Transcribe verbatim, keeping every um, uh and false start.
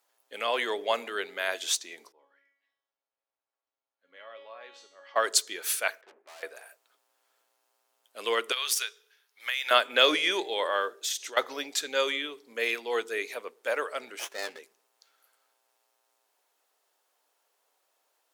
in all your wonder and majesty and glory. And may our lives and our hearts be affected by that. And Lord, those that may not know you or are struggling to know you, may, Lord, they have a better understanding